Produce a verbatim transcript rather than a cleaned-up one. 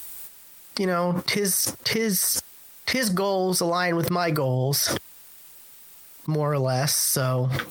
you know, his his his goals align with my goals, more or less. So